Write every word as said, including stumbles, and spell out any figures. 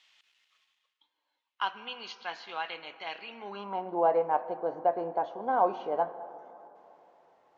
Administrazioaren eta herri mugimenduaren arteko ezberdintasuna horixe da.